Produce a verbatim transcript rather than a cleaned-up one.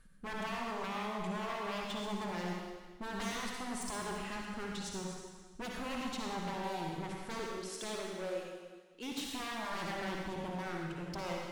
Rebel long drawn watches of the night, we roused from a state of half-consciousness. We called each other by name in a frightened, startled way. Each far either might be benumbed or dead.